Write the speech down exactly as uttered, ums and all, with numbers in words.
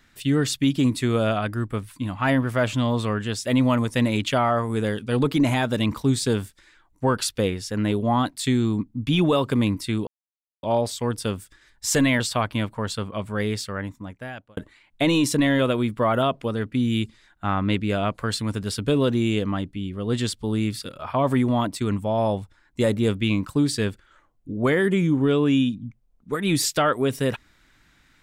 If you are speaking to a, a group of, you know, hiring professionals or just anyone within H R who they're, they're looking to have that inclusive workspace and they want to be welcoming to all sorts of scenarios, talking, of course, of, of race or anything like that. But any scenario that we've brought up, whether it be uh, maybe a person with a disability, it might be religious beliefs, however you want to involve the idea of being inclusive, where do you really, where do you start with it?